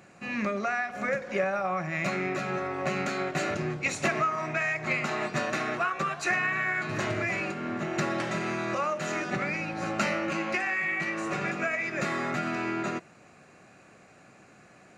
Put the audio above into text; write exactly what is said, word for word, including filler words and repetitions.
Life with your hand. You step on back in one more time for me. Oh, to the breeze, you dance with me, baby.